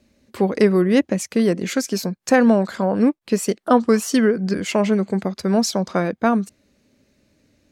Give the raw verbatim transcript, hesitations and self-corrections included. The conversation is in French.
pour évoluer, parce qu'il y a des choses qui sont tellement ancrées en nous que c'est impossible de changer nos comportements si on ne travaille pas un petit peu.